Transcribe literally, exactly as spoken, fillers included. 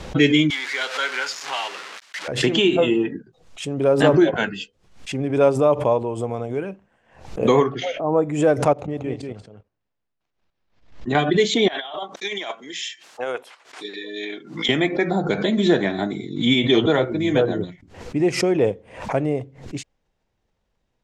Dediğin gibi fiyatlar biraz pahalı. Ya Peki şimdi, e, şimdi biraz daha buyur kardeşim. Şimdi biraz daha pahalı o zamana göre. Doğrudur. Ee, ama güzel, tatmin ediyor insanı. Ya bir de şey yani adam ün yapmış. Evet. Ee, yemekler de hakikaten güzel yani. Hani iyi ediyorlar, hakkını yemediler. Bir de şöyle hani